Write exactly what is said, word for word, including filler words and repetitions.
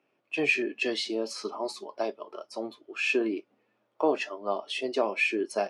正是这些祠堂所代表的宗族势力，构成了宣教士在